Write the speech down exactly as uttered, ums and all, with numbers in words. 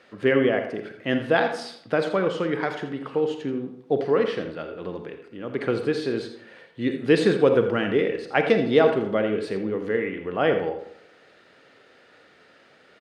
very active. And that's that's why also you have to be close to operations a, a little bit, you know, because this is you, this is what the brand is. I can yell to everybody and say we are very reliable.